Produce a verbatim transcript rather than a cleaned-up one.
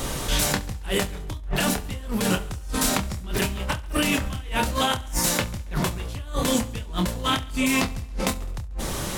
А я как будто первый раз смотрю, не отрывая глаз, как по причалу в белом платье.